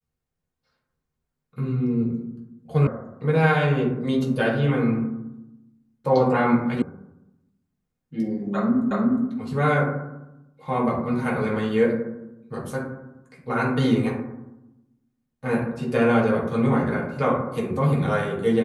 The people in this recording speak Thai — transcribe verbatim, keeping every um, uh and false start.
อืมคนไม่ได้มีจิตใจที่มันโตตามอายุอืแบบแบบมผมคิดว่าพอแบบมันผ่านอะไรมาเยอะแบบสักล้านปีอย่างเงี้ยอ่ะจิตใจเราอาจจะแบบทนไม่ไหวก็ได้ที่เราเห็นต้องเห็นอะไรเยอะแยะ